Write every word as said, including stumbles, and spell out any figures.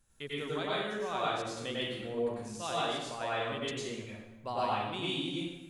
If the writer tries to make it more concise by omitting by me,